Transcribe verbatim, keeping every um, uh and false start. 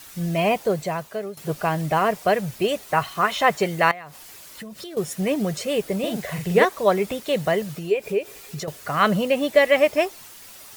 मैं तो जाकर उस दुकानदार पर बेतहाशा चिल्लाया, क्योंकि उसने मुझे इतने घटिया क्वालिटी के बल्ब दिए थे जो काम ही नहीं कर रहे थे।